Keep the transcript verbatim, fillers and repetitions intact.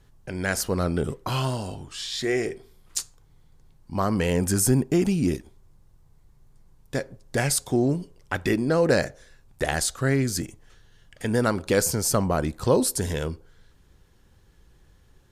And that's when I knew, oh, shit, my man's is an idiot. That That's cool. I didn't know that. That's crazy. And then I'm guessing somebody close to him